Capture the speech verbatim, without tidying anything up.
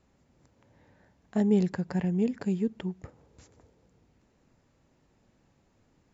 амелька карамелька ютуб